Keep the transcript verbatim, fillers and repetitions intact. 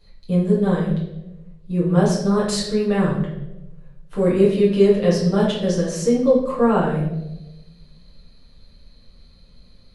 In the night you must not scream out, for if you give as much as a single cry,